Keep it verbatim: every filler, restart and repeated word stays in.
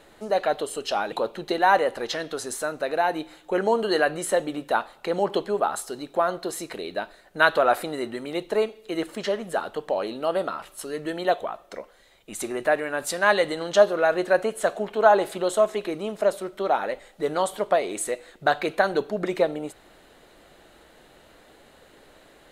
sindacato sociale, a tutelare a trecentosessanta gradi quel mondo della disabilità che è molto più vasto di quanto si creda, nato alla fine del duemilatré ed ufficializzato poi il nove marzo del duemilaquattro. Il segretario nazionale ha denunciato l'arretratezza culturale, filosofica ed infrastrutturale del nostro paese, bacchettando pubbliche amministrazioni